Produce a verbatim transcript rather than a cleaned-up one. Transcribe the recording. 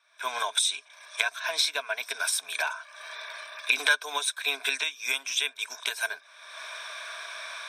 병은 없이 약 한 시간 만에 끝났습니다. 린다 토머스 크린필드 유엔 주재 미국 대사는